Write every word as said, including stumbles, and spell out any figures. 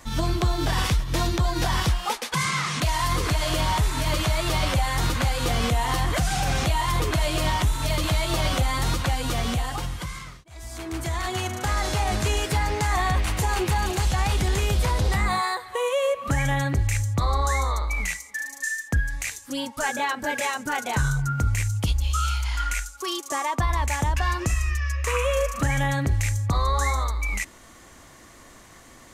Padam padam padam. Can you hear that? We bada bada bada bum. We padam.